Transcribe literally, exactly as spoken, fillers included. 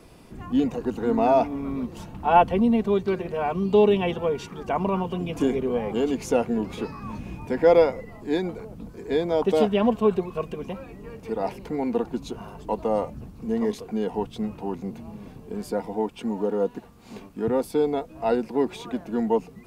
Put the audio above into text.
Ийм тахилга юм аа. Аа танины төвлөрүүлэг андуурын аялгаа гişгэл амар амгалангийн цэгээр вэ. Энэ их сайхан үг шүү. Тэгэхээр энэ энэ одоо тэр ямар төвлөрөг гардаг вэ? Тэр алтан ундраг гэж одоо нэг эртний хуучин төвлөнд энэ сайхан хуучин үгээр байдаг. Ерөөсөө аялгаа гişг гэдэг юм бол